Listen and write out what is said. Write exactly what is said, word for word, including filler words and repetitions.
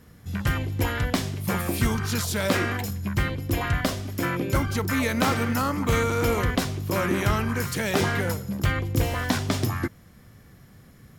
For future's sake, don't you be another number for the undertaker.